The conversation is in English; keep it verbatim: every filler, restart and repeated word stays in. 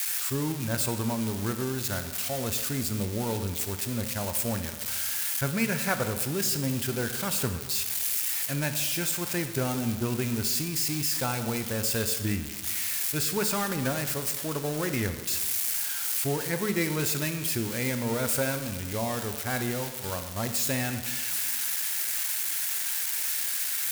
True, nestled among the rivers and tallest trees in the world in Fortuna, California, have made a habit of listening to their customers. And that's just what they've done in building the C C Skywave S S B, the Swiss Army knife of portable radios. For everyday listening to A M or F M in the yard or patio or on a nightstand,